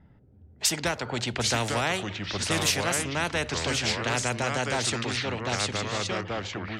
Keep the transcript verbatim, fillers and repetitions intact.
Всегда такой, типа, Всегда давай, такой, типа, в следующий давай, раз надо это точно. Да-да-да-да-да, все будет здорово, да, все, все, все.